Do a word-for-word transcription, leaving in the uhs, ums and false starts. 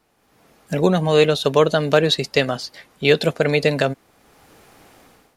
Algunos modelos soportan varios sistemas, y otros permiten cambiar.